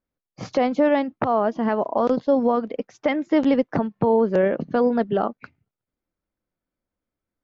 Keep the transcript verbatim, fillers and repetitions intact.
Stenger and Paus have also worked extensively with composer Phil Niblock.